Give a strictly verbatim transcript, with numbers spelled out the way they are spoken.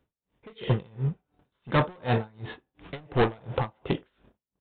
H and M, Singapore Airlines, and Polar and Puff Cakes.